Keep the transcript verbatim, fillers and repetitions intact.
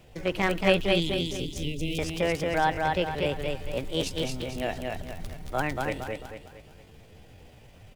become patrons easy. Just tours abroad, particularly in Eastern Europe. Born free.